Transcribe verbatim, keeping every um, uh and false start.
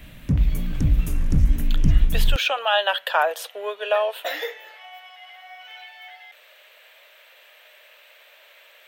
Bist du schon mal nach Karlsruhe gelaufen?